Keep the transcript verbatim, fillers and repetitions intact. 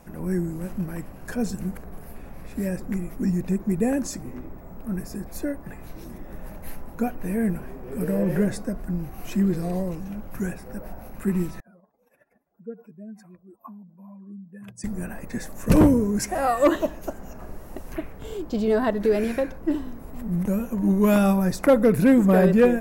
On the way we went, my cousin, she asked me, will you take me dancing? And I said, certainly. Got there and I got all dressed up, and she was all dressed up, pretty as hell. Got to the dance hall, we were all ballroom dancing, and I just froze. Oh. Did you know how to do any of it? Uh, well, I struggled through, mind you.